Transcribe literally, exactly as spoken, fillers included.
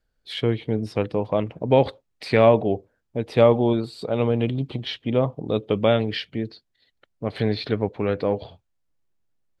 schaue ich mir das halt auch an. Aber auch Thiago. Weil Thiago ist einer meiner Lieblingsspieler und hat bei Bayern gespielt. Da finde ich Liverpool halt auch.